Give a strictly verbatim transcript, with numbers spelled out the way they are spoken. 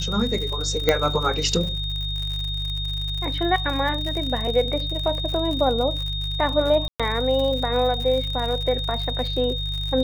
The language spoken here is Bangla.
শোনা হয়ে থাকে কোনো সিঙ্গার বা কোনো আর্টিস্ট? আসলে আমার যদি বাইরের দেশের কথা তুমি বলো তাহলে হ্যাঁ আমি বাংলাদেশ ভারতের পাশাপাশি আমি